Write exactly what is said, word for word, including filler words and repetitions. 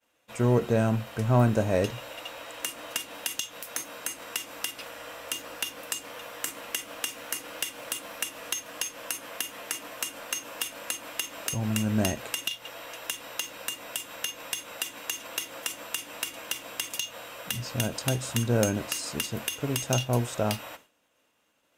draw it down behind the head. Forming the neck. And so it takes some doing, it's, it's a pretty tough old stuff.